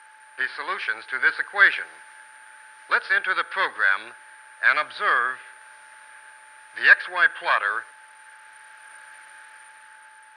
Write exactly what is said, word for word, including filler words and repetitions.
the solutions to this equation. Let's enter the program and observe the X Y plotter